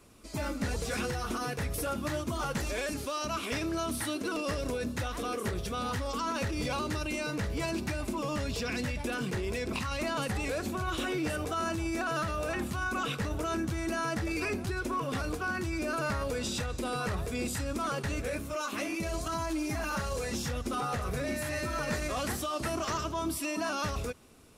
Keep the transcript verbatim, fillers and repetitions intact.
نجح لحالك صبر ضاقي، الفرح يملى الصدور والتخرج ما هو عادي. يا مريم يا الكفو شعني تهنين بحياتي، افرحي يا الغالية والفرح كبر البلادي، انت ابوها الغالية والشطارة في سماتك. افرحي يا الغالية والشطارة في سماتك، الصبر اعظم سلاح.